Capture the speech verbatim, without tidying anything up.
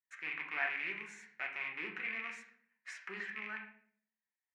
Скрипка клавиус, потом выпрямилась, вспыхнула